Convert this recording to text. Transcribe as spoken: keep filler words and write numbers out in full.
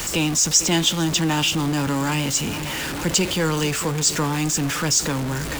gained substantial international notoriety, particularly for his drawings and fresco work.